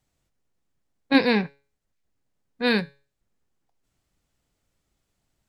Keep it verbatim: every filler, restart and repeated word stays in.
อืมอืมอืม